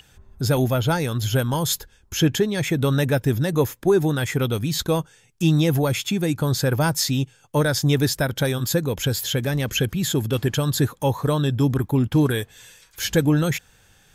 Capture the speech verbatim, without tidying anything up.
zauważając, że most przyczynia się do negatywnego wpływu na środowisko i niewłaściwej konserwacji oraz niewystarczającego przestrzegania przepisów dotyczących ochrony dóbr kultury, w szczególności